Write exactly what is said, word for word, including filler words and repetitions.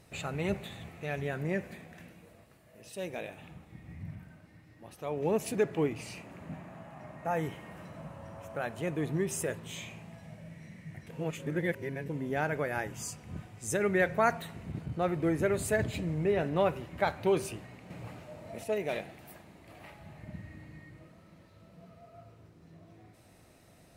Fechamento, tem alinhamento. É isso aí, galera. Vou mostrar o antes e depois. Tá aí. Estradinha dois mil e sete. Aqui é construída aqui, né? Do Miara, Goiás. zero seis quatro, nove dois zero sete, seis nove um quatro. É isso aí, galera.